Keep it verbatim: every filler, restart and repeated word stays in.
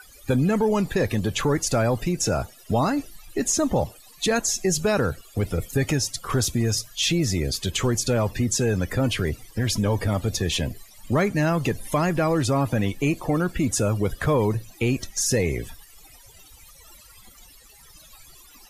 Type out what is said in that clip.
The number one pick in Detroit-style pizza. Why? It's simple. Jets is better. With the thickest, crispiest, cheesiest Detroit-style pizza in the country, there's no competition. Right now, get five dollars off any eight-corner pizza with code eight save.